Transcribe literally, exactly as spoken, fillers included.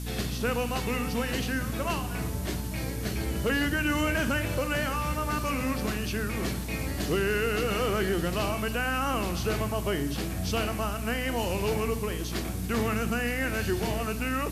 Step on my blue suede shoe, come on now. You can do anything but lay on my blue suede shoe. Well, you can knock me down, step on my face, sign my name all over the place. Do anything that you want to do.